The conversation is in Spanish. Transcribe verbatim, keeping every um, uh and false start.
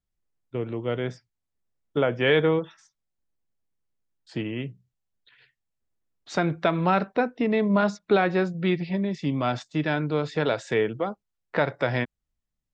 Dos lugares playeros, sí. Santa Marta tiene más playas vírgenes y más tirando hacia la selva. Cartagena